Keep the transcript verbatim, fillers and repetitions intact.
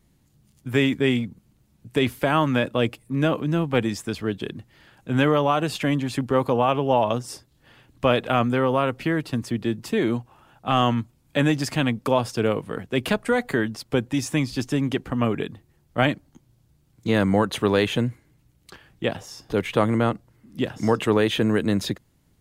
they they they found that like no nobody's this rigid, and there were a lot of strangers who broke a lot of laws, but um, there were a lot of Puritans who did too, um, and they just kind of glossed it over. They kept records, but these things just didn't get promoted, right? Yeah, Mort's Relation. Yes. Is that what you're talking about? Yes. Mort's Relation, written in